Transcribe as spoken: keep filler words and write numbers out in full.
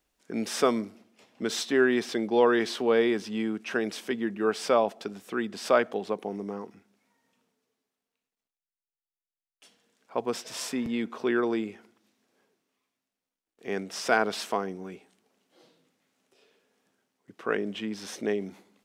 in some mysterious and glorious way as you transfigured yourself to the three disciples up on the mountain. Help us to see you clearly and satisfyingly. We pray in Jesus' name.